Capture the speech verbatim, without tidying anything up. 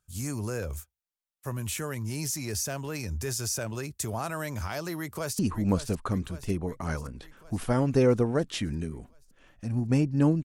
you live. From ensuring easy assembly and disassembly to honoring highly requested... He who must have come to Tabor Island, who found there the wretch you knew, and who made known